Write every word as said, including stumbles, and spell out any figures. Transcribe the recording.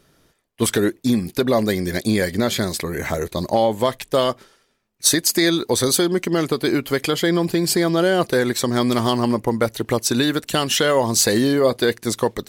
Då ska du inte blanda in dina egna känslor i det här, utan avvakta, sitt still, och sen så är det mycket möjligt att det utvecklar sig någonting senare, att det liksom händer när han hamnar på en bättre plats i livet kanske, och han säger ju att äktenskapet